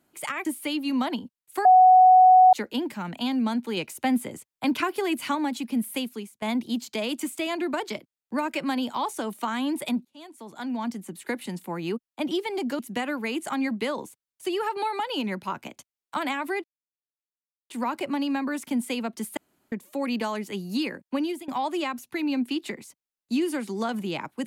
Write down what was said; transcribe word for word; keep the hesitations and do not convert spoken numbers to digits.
act to save you money for your income and monthly expenses and calculates how much you can safely spend each day to stay under budget. Rocket Money also finds and cancels unwanted subscriptions for you and even negotiates better rates on your bills, so you have more money in your pocket. On average, Rocket Money members can save up to seven hundred forty dollars a year when using all the app's premium features. Users love the app with